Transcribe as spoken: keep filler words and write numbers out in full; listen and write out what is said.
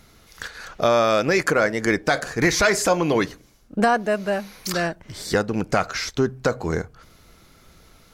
э, на экране, говорит, так, решай со мной. Да, да, да, да. Я думаю, так, что это такое?